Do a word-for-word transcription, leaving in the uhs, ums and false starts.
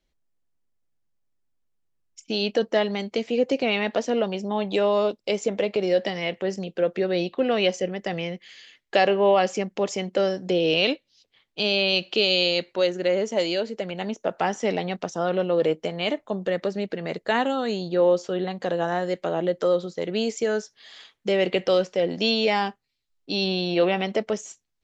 Sí, totalmente. Fíjate que a mí me pasa lo mismo. Yo he siempre querido tener pues mi propio vehículo y hacerme también cargo al cien por ciento de él. Eh, que pues gracias a Dios y también a mis papás el año pasado lo logré tener. Compré pues mi primer carro y yo soy la encargada de pagarle todos sus servicios, de ver que todo esté al día y obviamente pues